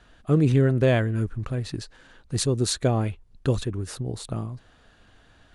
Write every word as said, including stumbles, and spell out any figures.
Only here and there in open places they saw the sky dotted with small stars.